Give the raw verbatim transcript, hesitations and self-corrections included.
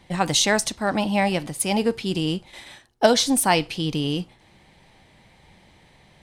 You have the Sheriff's Department here. You have the San Diego P D, Oceanside P D,